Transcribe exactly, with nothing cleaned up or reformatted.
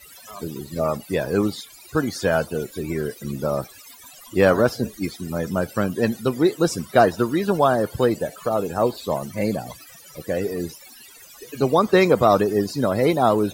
it was, um, yeah, it was pretty sad to, to hear it. And, uh, yeah, rest in peace, my, my friend. And the re- listen, guys, the reason why I played that Crowded House song, Hey Now, okay, is the one thing about it is, you know, Hey Now is